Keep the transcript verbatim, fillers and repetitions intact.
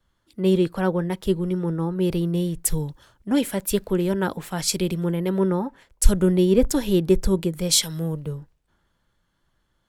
Nĩ irio ikoragwo na kĩguni mũno mĩĩrĩ-inĩ itũ, no ibatiĩ kũrĩo na ũbacĩrĩri mũnene mũno tondũ nĩ irĩ tũhĩndĩ tũngĩtheca mũndũ.